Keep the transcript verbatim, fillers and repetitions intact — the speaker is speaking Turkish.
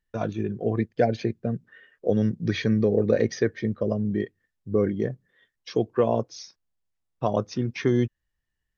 tercih edelim. Ohrid gerçekten onun dışında orada exception kalan bir bölge. Çok rahat tatil köyü